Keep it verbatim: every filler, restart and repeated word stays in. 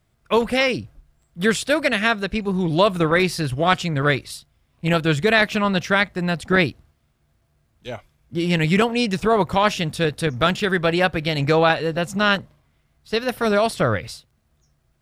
okay. You're still going to have the people who love the races watching the race. You know, if there's good action on the track, then that's great. Yeah. You, you know, you don't need to throw a caution to, to bunch everybody up again and go out. That's not... Save that for the All-Star race.